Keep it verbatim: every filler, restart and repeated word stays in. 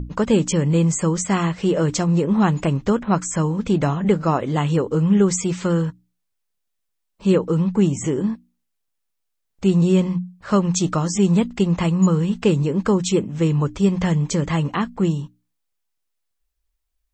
có thể trở nên xấu xa khi ở trong những hoàn cảnh tốt hoặc xấu thì đó được gọi là hiệu ứng Lucifer. Hiệu ứng quỷ dữ. Tuy nhiên, không chỉ có duy nhất Kinh Thánh mới kể những câu chuyện về một thiên thần trở thành ác quỷ.